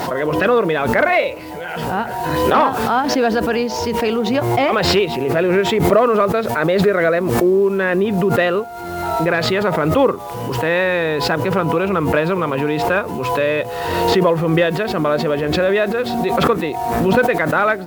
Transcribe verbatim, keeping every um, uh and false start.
Perquè vostè no dormirà al carrer. Ah, no. Ah, ah, si vas de París, si et fa il·lusió, eh? Home, sí, si li fa il·lusió, sí, però nosaltres, a més, li regalem una nit d'hotel gràcies a Frantur. Vostè sap que Frantur és una empresa, una majorista. Vostè, si vol fer un viatge, se'n va a la seva agència de viatges. Diu, escolti, vostè té catàlegs